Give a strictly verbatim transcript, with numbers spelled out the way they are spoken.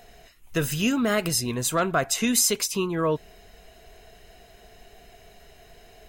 The View magazine is run by two sixteen-year-old